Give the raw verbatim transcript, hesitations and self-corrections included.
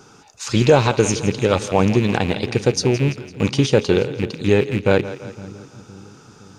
Frida hatte sich mit ihrer Freundin in eine Ecke verzogen und kicherte mit ihr über